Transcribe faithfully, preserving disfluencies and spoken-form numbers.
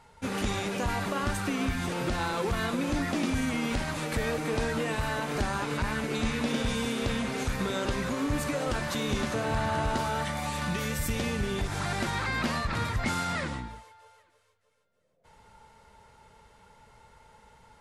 Kita pasti bawa mimpi ke kenyataan ini, menembus gelap cita di sini.